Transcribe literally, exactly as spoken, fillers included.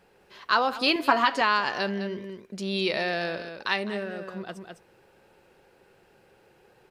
Aber auf jeden Fall hat da ähm, die äh, eine, also, also